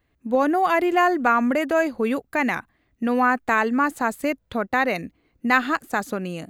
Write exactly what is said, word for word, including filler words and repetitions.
ᱵᱚᱱᱳᱣᱟᱨᱤᱞᱟᱞ ᱵᱟᱸᱵᱽᱲᱮ ᱫᱚᱭ ᱦᱳᱭᱳᱜ ᱠᱟᱱᱟ ᱱᱚᱣᱟ ᱛᱟᱞᱢᱟ ᱥᱟᱥᱮᱛ ᱴᱚᱴᱷᱟ ᱨᱮᱱ ᱱᱟᱦᱟᱜ ᱥᱟᱥᱚᱱᱤᱭᱟᱹ ᱾